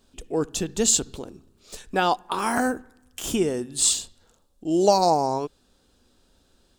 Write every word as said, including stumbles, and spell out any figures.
or to discipline. Now, our kids long